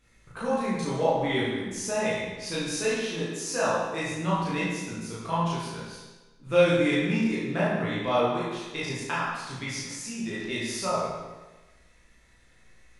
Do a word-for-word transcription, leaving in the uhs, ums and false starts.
According to what we have been saying, sensation itself is not an instance of consciousness, though the immediate memory by which it is apt to be succeeded is so.